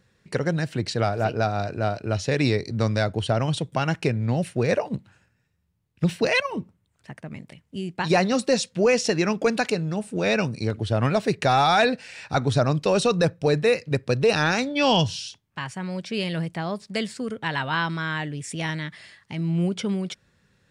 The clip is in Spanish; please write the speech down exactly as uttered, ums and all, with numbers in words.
Creo que es Netflix, la, la, sí. la, la, la serie donde acusaron a esos panas que no fueron. No fueron. Exactamente. Y, y años después se dieron cuenta que no fueron. Y acusaron a la fiscal, acusaron todo eso después de, después de años. Pasa mucho y en los estados del sur, Alabama, Luisiana, hay mucho, mucho